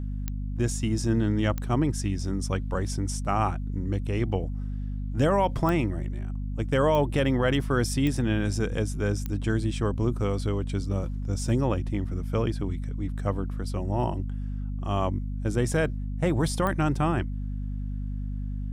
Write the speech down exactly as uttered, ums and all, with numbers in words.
this season and the upcoming seasons, like Bryson Stott and Mick Abel, they're all playing right now. Like they're all getting ready for a season, and as as, as the Jersey Shore Bluecoats, which is the, the single A team for the Phillies, who we we've covered for so long, um, as they said, hey, we're starting on time.